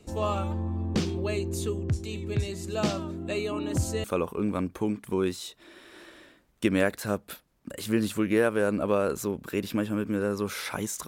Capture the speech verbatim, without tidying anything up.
Fall auch irgendwann ein Punkt, wo ich gemerkt habe, ich will nicht vulgär werden, aber so rede ich manchmal mit mir da so scheiß drauf.